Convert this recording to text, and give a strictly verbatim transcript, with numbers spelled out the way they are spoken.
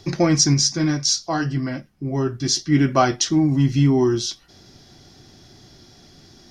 Points in Stinnett's argument were disputed by two reviewers.